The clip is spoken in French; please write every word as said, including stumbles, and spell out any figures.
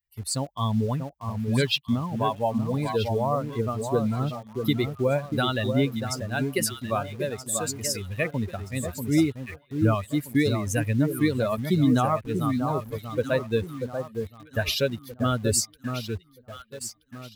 en moins. En moins. Logiquement, on va avoir moins de joueurs éventuellement québécois dans la Ligue nationale. Qu'est-ce qui va arriver avec tout ça? Est-ce que c'est vrai qu'on est en train de fuir le hockey, fuir les arénas, fuir le hockey mineur présentement, peut-être d'achat d'équipements de ski?